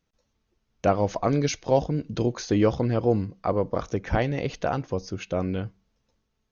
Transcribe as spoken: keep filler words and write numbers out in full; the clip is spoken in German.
Darauf angesprochen, druckste Jochen herum, aber brachte keine echte Antwort zustande.